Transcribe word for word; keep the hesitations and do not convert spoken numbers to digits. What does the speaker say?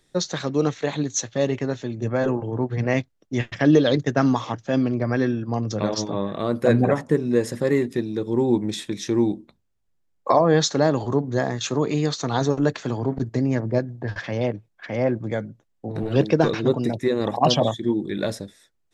يا اسطى خدونا في رحلة سفاري كده في الجبال والغروب هناك، يخلي العين تدمع حرفيا من جمال المنظر يا اسطى. اه اه، انت انت لما رحت السفاري في الغروب مش في الشروق؟ اه يا اسطى، لا الغروب ده شروق ايه يا اسطى، انا عايز اقول لك في الغروب الدنيا بجد خيال خيال بجد. انا وغير غلطت كده احنا غلطت كنا كتير، انا رحتها في عشرة. الشروق للاسف.